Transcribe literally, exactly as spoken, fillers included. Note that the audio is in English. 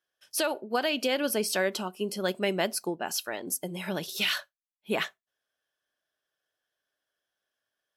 So what I did was I started talking to like my med school best friends, and they were like, yeah, yeah.